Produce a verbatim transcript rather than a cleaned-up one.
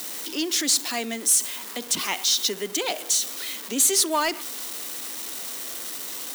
interest payments attached to the debt. This is why